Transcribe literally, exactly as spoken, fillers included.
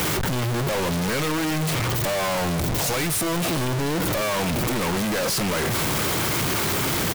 mm-hmm. elementary, um, playful. Mm-hmm. Um, you know, you got some like